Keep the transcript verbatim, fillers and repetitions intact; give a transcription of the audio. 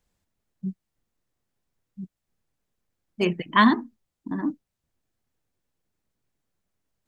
Sí, sí. Ajá, ajá.